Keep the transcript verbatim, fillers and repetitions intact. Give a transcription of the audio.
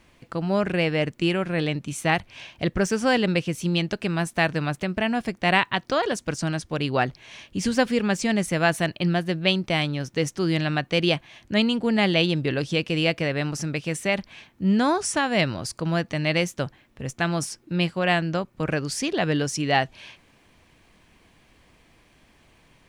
cómo revertir o ralentizar el proceso del envejecimiento que más tarde o más temprano afectará a todas las personas por igual. Y sus afirmaciones se basan en más de veinte años de estudio en la materia. No hay ninguna ley en biología que diga que debemos envejecer. No sabemos cómo detener esto, pero estamos mejorando por reducir la velocidad.